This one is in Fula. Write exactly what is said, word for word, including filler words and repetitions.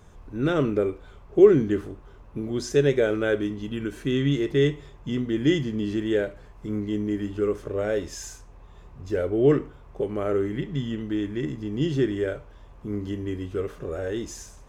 namdal hol ndefu ngu Sénégal naaɓe jiiɗi no feewi ete yimɓe leydi Nigéria ginniri jollof rice jaabowol ko maaroye liɗɗi yimɓe leydi Nigéria ginniri jollof rice